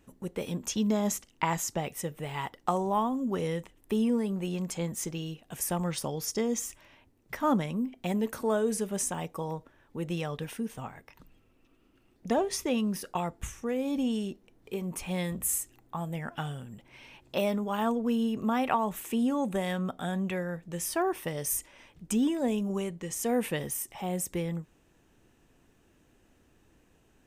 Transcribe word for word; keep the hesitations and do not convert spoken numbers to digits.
with the empty nest aspects of that, along with feeling the intensity of summer solstice coming and the close of a cycle with the Elder Futhark. Those things are pretty intense on their own. And while we might all feel them under the surface, dealing with the surface has been